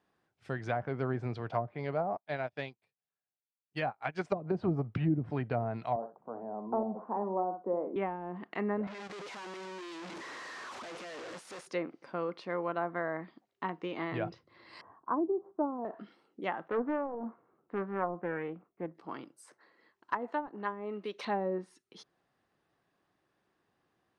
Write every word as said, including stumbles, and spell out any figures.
for exactly the reasons we're talking about. And I think, yeah, I just thought this was a beautifully done arc for him. Oh, I loved it. Yeah. And then him becoming like an assistant coach or whatever at the end. Yeah. I just thought, yeah, those are all, those are all very good points. I thought nine because he